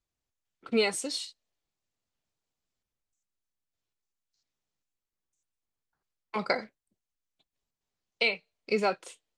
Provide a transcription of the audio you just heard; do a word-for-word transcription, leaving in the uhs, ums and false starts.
Conheces? Ok. É, exato.